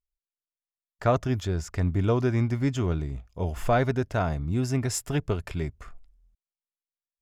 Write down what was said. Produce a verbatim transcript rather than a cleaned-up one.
Cartridges can be loaded individually or five at a time using a stripper clip.